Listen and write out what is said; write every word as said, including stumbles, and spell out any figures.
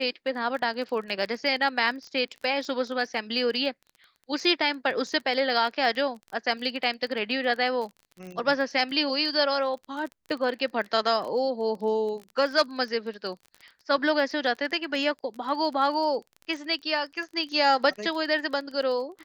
Stage पे था पटाखे फोड़ने का, जैसे है ना मैम स्टेज पे है, सुबह सुबह असेंबली हो रही है, उसी टाइम पर उससे पहले लगा के आ जाओ, असेंबली के टाइम तक रेडी हो जाता है वो, और बस असेंबली हुई उधर और वो फट करके फटता था। ओ हो हो गजब मजे। फिर तो सब लोग ऐसे हो जाते थे कि भैया को भागो भागो, किसने किया किसने किया, बच्चों को इधर से बंद करो।